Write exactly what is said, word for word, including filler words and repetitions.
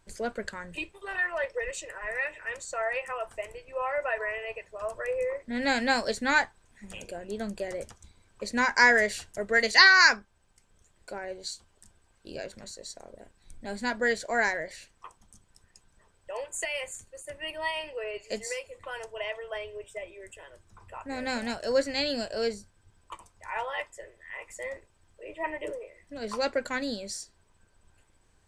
It's Leprechaun. People that are like British and Irish, I'm sorry how offended you are by Brandon Naked twelve right here. No, no, no, it's not. Oh my god, you don't get it. It's not Irish or British. Ah! God, I just. You guys must have saw that. No, it's not British or Irish. Don't say a specific language. It's, you're making fun of whatever language that you were trying to copy. No, no, no. It wasn't anyone. It was. Dialect and accent? What are you trying to do here? No, it's Leprechaunese.